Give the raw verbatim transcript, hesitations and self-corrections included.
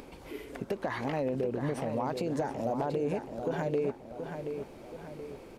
Thì tất cả cái này đều được mô phỏng hóa trên dạng là ba D hết, cứ hai D.